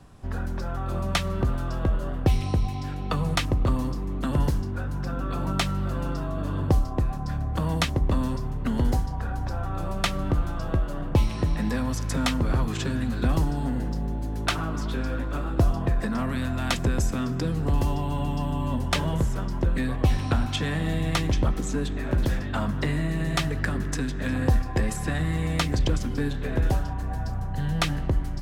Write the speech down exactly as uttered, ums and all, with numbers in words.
I'm in the competition. They say it's just a vision.